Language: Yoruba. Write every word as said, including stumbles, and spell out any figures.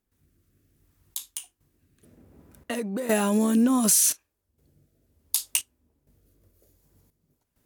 Ẹgbẹ́ àwọn nọ́ọ̀sì